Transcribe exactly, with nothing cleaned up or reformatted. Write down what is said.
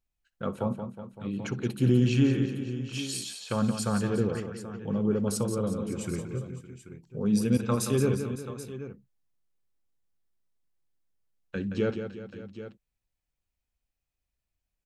Ya falan e, çok etkileyici sahne, sahneleri var. Ona böyle masallar anlatıyor sürekli. O izlemeni tavsiye ederim. E, ger,